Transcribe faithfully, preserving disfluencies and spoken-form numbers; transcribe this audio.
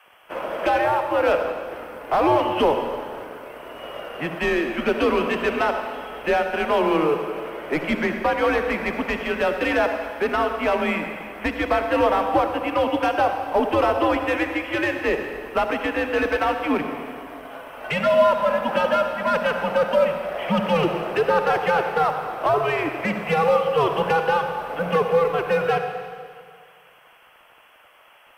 Careafără, Alonso, este jucătorul desemnat de antrenorul echipei spaniole să execute cel de-al treilea penalti al lui F C Barcelona. În poartă din nou Ducadam, autor a două intervenții excelente la precedentele penaltiuri. Din nou apără Ducadam, stimați ascultători, șutul de data aceasta al lui Victor Alonso. Ducadam într-o formă senzațională.